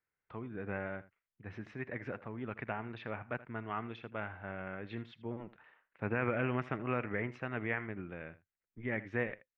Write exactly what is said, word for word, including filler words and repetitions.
طويل ده ده ده سلسلة أجزاء طويلة كده، عاملة شبه باتمان وعاملة شبه آه، جيمس بوند. فده بقاله مثلا قول أربعين سنة بيعمل آه، بيه أجزاء.